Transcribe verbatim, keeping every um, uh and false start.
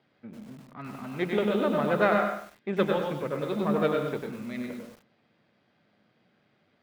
అన్నిట్లో కల్లా Magadha is the most important because Magadha గురించి చెప్తుంది మెయిన్గా.